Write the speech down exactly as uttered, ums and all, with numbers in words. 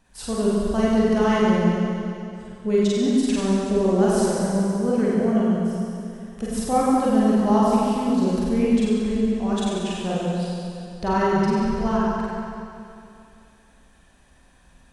sort of plated diamond, which Neutron bore lesser and glittering ornaments that sparkled in the glossy hues of three drooping ostrich feathers, dyed deep black.